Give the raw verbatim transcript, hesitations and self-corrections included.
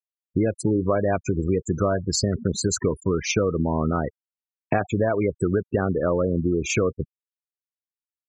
We have to leave right after because we have to drive to San Francisco for a show tomorrow night. After that, we have to rip down to L A and do a show at the